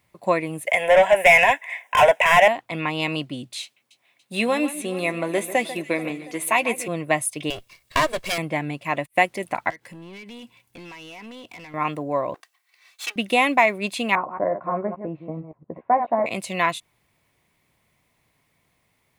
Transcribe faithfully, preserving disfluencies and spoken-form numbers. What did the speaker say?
recordings in Little Havana, Allapattah, and Miami Beach. U M senior Melissa Huberman decided to investigate how the pandemic had affected the art community in Miami and around the world. She began by reaching out for a conversation with Fresh Art International